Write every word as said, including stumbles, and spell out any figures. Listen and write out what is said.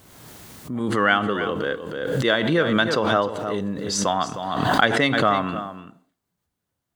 move around a little bit. The idea of mental health in Islam, I think um,